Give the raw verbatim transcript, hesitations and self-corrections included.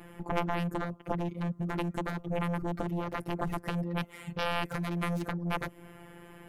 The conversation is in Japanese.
このドリンクバットで、ドリンクバットでのフートリアだけごひゃくえんでね、えー、かなり何時間も長く